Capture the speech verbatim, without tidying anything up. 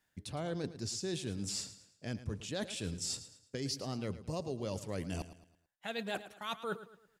retirement decisions and projections based on their bubble wealth right now. Having that proper